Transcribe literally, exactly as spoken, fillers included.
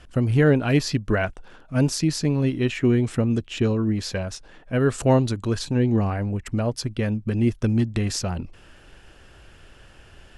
From here an icy breath, unceasingly issuing from the chill recess, ever forms a glistening rime which melts again beneath the midday sun.